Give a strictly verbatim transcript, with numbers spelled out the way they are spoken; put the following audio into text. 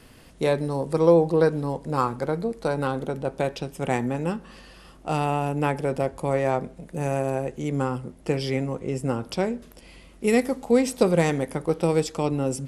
jednu vrlo uglednu nagradu, to je nagrada Pečat vremena, nagrada koja ima težinu i značaj. I nekako u isto vreme, kako to već kod nas